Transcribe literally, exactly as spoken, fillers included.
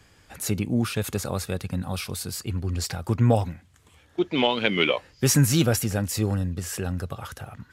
C D U-Chef des Auswärtigen Ausschusses im Bundestag. Guten Morgen. Guten Morgen, Herr Müller. Wissen Sie, was die Sanktionen bislang gebracht haben?